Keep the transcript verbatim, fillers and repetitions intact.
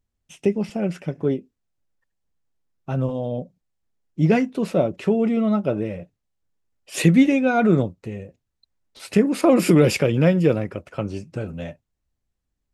ステゴサウルスかっこいい。あの、意外とさ、恐竜の中で背びれがあるのって、ステゴサウルスぐらいしかいないんじゃないかって感じだよね。